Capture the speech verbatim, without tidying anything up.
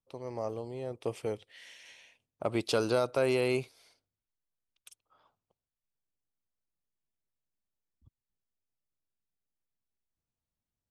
तुम्हें मालूम ही है तो फिर अभी चल जाता है यही।